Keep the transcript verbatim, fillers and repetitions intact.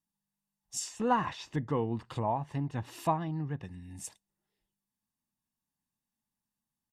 Slash the gold cloth into fine ribbons.